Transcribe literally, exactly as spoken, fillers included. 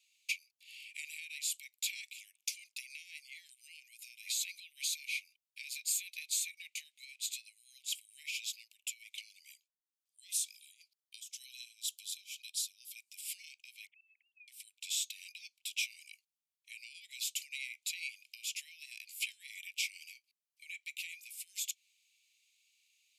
and had a spectacular twenty-nine year run without a single recession, as it sent its signature goods to the world's voracious number two economy. Recently, Australia has positioned itself at the front of a effort to stand up to China. In August twenty eighteen, Australia infuriated China when it became the first